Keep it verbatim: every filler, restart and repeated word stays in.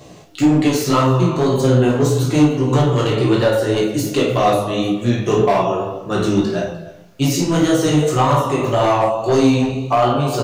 क्योंकि सलामती कौंसिल में मुस्तकिल रुकन होने की वजह से इसके पास भी वीटो पावर मौजूद है। इसी वजह से फ्रांस के खिलाफ कोई आलमी